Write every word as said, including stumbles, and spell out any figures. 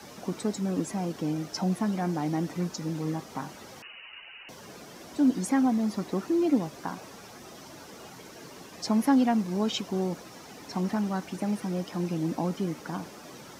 고쳐주는 의사에게 정상이란 말만 들을 줄은 몰랐다. 좀 이상하면서도 흥미로웠다. 정상이란 무엇이고 정상과 비정상의 경계는 어디일까?